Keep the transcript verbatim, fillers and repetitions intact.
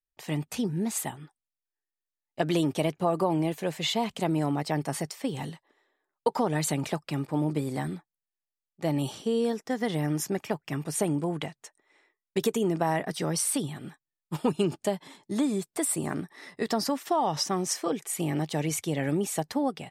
för en timme sedan. Jag blinkar ett par gånger för att försäkra mig om att jag inte har sett fel och kollar sedan klockan på mobilen. Den är helt överens med klockan på sängbordet, vilket innebär att jag är sen. Och inte lite sen, utan så fasansfullt sen att jag riskerar att missa tåget.